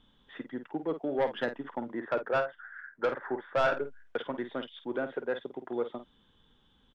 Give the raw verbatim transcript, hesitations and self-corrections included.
sítio de Cuba, com o objetivo, como disse atrás, de reforçar as condições de segurança desta população.